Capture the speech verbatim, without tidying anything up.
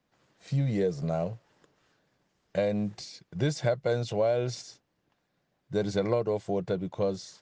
few years now. And this happens whilst there is a lot of water, because